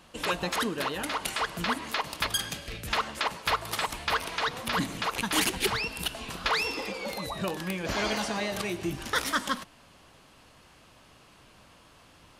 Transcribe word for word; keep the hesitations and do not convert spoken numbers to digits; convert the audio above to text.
La textura, ¿ya? Uh-huh. Dios mío, espero que no se vaya el rating.